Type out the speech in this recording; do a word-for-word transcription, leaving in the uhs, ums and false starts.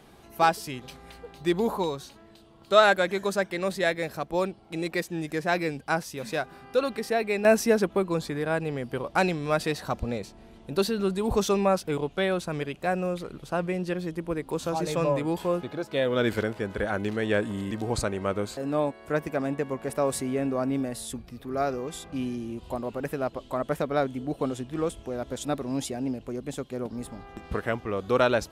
Fácil. Dibujos. Toda cualquier cosa que no se haga en Japón y ni que, ni que se haga en Asia. O sea, todo lo que se haga en Asia se puede considerar anime, pero anime más es japonés. Entonces los dibujos son más europeos, americanos, los Avengers, ese tipo de cosas, y son dibujos. ¿Y crees que hay alguna diferencia entre anime y, y dibujos animados? Eh, no, prácticamente, porque he estado siguiendo animes subtitulados y cuando aparece la, cuando aparece la palabra dibujo en los títulos, pues la persona pronuncia anime, pues yo pienso que es lo mismo. Por ejemplo, Dora la